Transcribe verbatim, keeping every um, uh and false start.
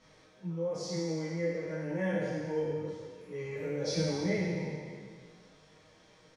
no ha sido un movimiento tan enérgico eh, en relación a un médico.